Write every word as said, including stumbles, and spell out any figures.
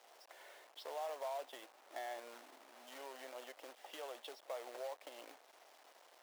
There's a lot of algae, and you you know you can feel it just by walking